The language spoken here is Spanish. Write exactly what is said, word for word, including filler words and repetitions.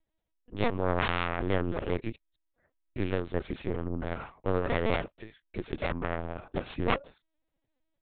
llamó a León Larregui y los dos hicieron una obra de arte que se llama La Ciudad.